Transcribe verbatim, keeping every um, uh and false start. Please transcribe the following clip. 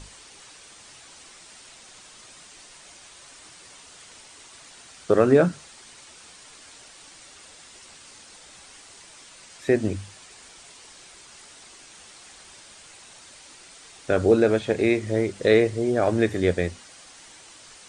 استراليا. سيدني. طب قول لي يا باشا، ايه هي ايه هي عملة اليابان؟